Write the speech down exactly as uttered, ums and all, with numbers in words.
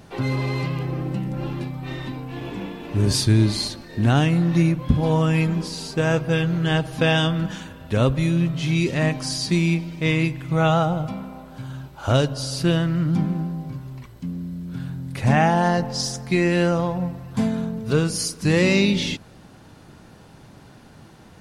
This is ninety point seven F M W G X C Acra, Hudson, Catskill, the station.